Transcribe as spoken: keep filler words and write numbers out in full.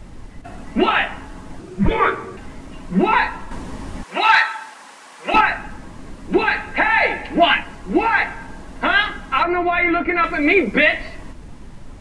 What? What? What? What? What? What? Hey! What? What? Huh? I don't know why you're looking up at me, bitch!